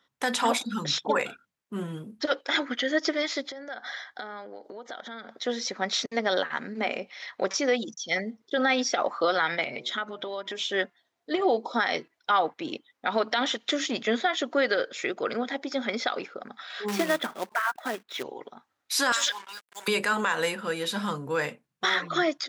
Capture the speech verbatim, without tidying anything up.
但超市很贵。嗯，就哎，我觉得这边是真的，嗯，我我早上就是喜欢吃那个蓝莓，我记得以前就那一小盒蓝莓，差不多就是六块澳币，然后当时就是已经算是贵的水果了，因为它毕竟很小一盒嘛，现在涨到八块九了。是啊，我们我们也刚买了一盒，也是很贵。八块九，